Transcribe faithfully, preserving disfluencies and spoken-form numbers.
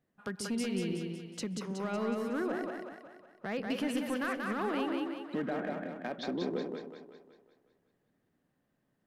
opportunity to grow through it, right? Because if we're not growing, we're dying. Absolutely.